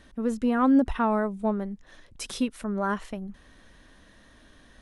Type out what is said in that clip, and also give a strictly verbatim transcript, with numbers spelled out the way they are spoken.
It was beyond the power of woman to keep from laughing.